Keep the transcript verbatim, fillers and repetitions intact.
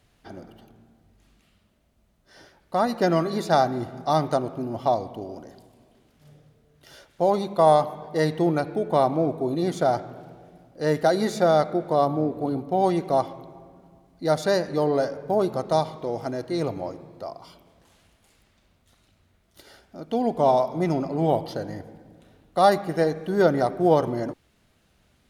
Hän löytyi. Kaiken on isäni antanut minun haltuuni. Poikaa ei tunne kukaan muu kuin isä, eikä isää kukaan muu kuin poika, ja se, jolle poika tahtoo hänet ilmoittaa. Tulkaa minun luokseni, kaikki te työn ja kuormien